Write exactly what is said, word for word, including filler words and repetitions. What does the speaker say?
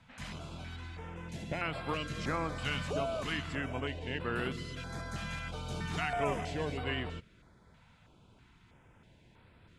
Pass from Jones is complete to Malik Neighbors. Tackled short of the